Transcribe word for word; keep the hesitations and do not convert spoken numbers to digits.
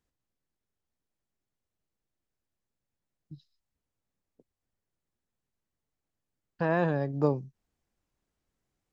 হ্যাঁ হ্যাঁ, একদম।